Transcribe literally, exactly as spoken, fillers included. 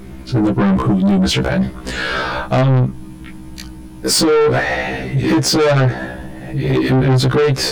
So in the room who knew Mister Penn. Um, so it's uh, it, it was a great